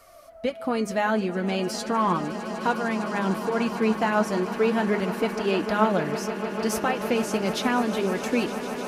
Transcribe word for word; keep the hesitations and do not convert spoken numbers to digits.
Bitcoin's value remains strong, hovering around forty-three thousand three hundred fifty-eight dollars, despite facing a challenging retreat